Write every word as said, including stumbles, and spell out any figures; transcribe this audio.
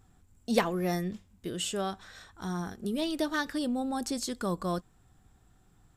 咬人，比如说呃，你愿意的话可以摸摸这只狗狗，